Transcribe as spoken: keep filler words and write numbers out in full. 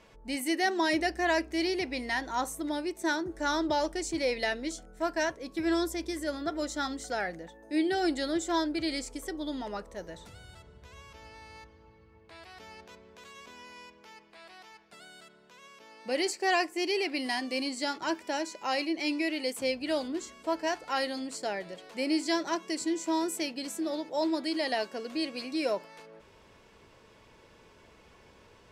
Dizide Mayda karakteriyle bilinen Aslı Mavitan, Kaan Balkaç ile evlenmiş fakat iki bin on sekiz yılında boşanmışlardır. Ünlü oyuncunun şu an bir ilişkisi bulunmamaktadır. Barış karakteriyle bilinen Denizcan Aktaş, Aylin Engör ile sevgili olmuş fakat ayrılmışlardır. Denizcan Aktaş'ın şu an sevgilisinin olup olmadığıyla alakalı bir bilgi yok.